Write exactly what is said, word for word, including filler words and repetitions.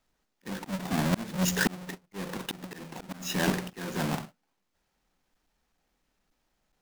Elle comprend neuf districts et a pour capitale provinciale Kasama.